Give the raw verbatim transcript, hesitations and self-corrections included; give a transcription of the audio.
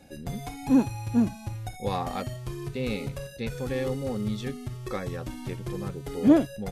うんうんはあって、でそれをもうにじゅっかいやってるとなると、うん、もう